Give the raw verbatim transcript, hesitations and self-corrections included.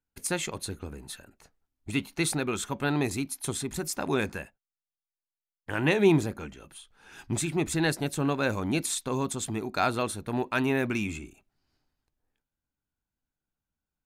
Chceš, ocekl Vincent. Vždyť ty jsi nebyl schopen mi říct, co si představujete. A nevím, řekl Jobs. Musíš mi přinést něco nového. Nic z toho, co jsi mi ukázal, se tomu ani neblíží.